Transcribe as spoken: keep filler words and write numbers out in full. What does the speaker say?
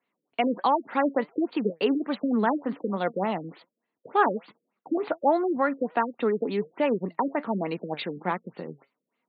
And it's all priced at fifty to eighty percent less than similar brands. Plus, points only work for factories that use safe and ethical manufacturing practices.